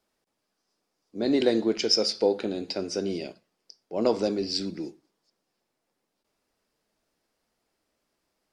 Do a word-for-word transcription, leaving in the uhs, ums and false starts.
Many languages are spoken in Tanzania; one of them is Zulu.